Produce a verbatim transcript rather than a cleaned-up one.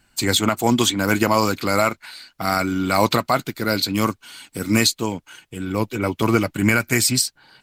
investigación a fondo sin haber llamado a declarar a la otra parte, que era el señor Ernesto, el, el autor de la primera tesis,